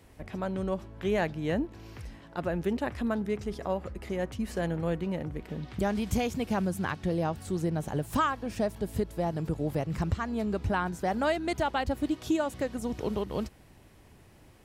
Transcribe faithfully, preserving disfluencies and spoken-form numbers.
Da kann man nur noch reagieren. Aber im Winter kann man wirklich auch kreativ sein und neue Dinge entwickeln. Ja, und die Techniker müssen aktuell ja auch zusehen, dass alle Fahrgeschäfte fit werden. Im Büro werden Kampagnen geplant, es werden neue Mitarbeiter für die Kioske gesucht und, und, und.